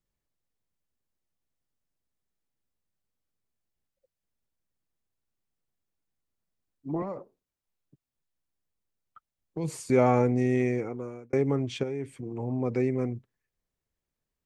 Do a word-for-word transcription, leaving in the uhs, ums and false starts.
ما بص يعني انا دايما شايف ان هما دايما